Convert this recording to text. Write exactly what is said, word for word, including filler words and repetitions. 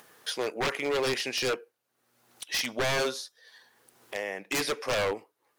excellent working relationship. She was and is a pro.